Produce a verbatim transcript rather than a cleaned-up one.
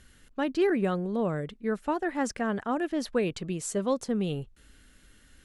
My dear young lord, your father has gone out of his way to be civil to me.